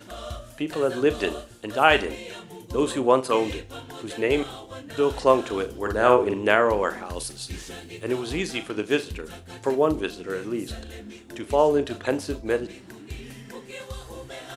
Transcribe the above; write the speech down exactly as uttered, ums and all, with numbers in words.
People had lived in and died in. Those who once owned it, whose name still clung to it, were now in narrower houses, and it was easy for the visitor, for one visitor at least, to fall into pensive meditation.